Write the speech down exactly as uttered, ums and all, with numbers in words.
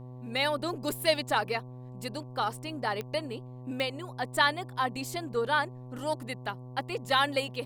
ਮੈਂ ਉਦੋਂ ਗੁੱਸੇ ਵਿੱਚ ਆ ਗਿਆ ਜਦੋਂ ਕਾਸਟਿੰਗ ਡਾਇਰੈਕਟਰ ਨੇ ਮੈਨੂੰ ਅਚਾਨਕ ਆਡੀਸ਼ਨ ਦੌਰਾਨ ਰੋਕ ਦਿੱਤਾ ਅਤੇ ਜਾਣ ਲਈ ਕਿਹਾ।